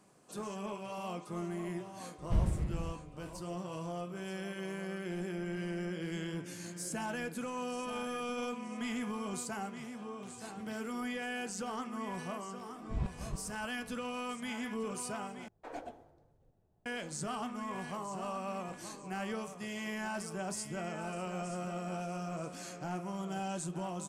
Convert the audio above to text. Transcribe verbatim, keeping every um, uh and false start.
دعا کنید آفتاب بتابه سرت رو میبوسم به روی زانوها سرت رو میبوسم زانوها نیفتی از دستم همون از باز